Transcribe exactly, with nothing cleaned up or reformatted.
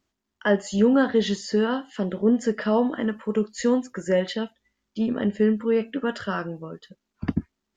Als junger Regisseur fand Runze kaum eine Produktionsgesellschaft, die ihm ein Filmprojekt übertragen wollte.